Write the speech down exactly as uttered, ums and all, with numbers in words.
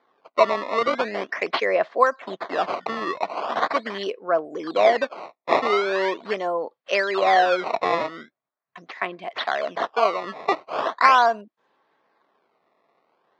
then in order to meet criteria for P T S D, it has to be related to, you know, areas, um, I'm trying to, sorry, I'm scrolling, um,